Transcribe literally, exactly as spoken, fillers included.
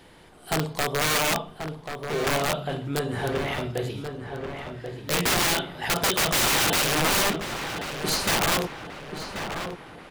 القضاء والمذهب الحنبلي. لأن حقيقة العنوان استعرض